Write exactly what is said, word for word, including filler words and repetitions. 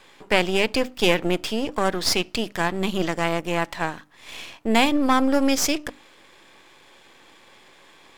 Palliative care में थी और उसे टीका नहीं लगाया गया था। नए मामलों में से